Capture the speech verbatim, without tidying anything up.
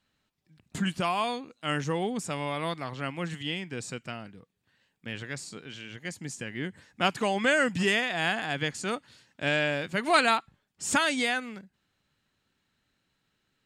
plus tard, un jour, ça va valoir de l'argent. Moi, je viens de ce temps-là. Mais je reste, je reste mystérieux. Mais en tout cas, on met un billet hein, avec ça. Euh, fait que voilà, cent yens.